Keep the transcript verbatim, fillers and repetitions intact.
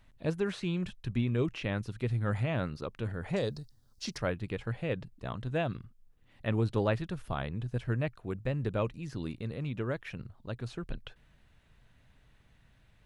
As there seemed to be no chance of getting her hands up to her head, she tried to get her head down to them, and was delighted to find that her neck would bend about easily in any direction, like a serpent.